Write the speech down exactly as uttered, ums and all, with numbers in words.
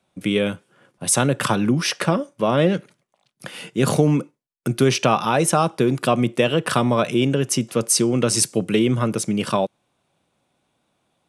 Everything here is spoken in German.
wie, weiss auch nicht, keine Lust gehabt, weil ich komme, und du hast da eins angetönt, gerade mit dieser Kamera eher in die Situation, dass ich das Problem habe, dass meine Karte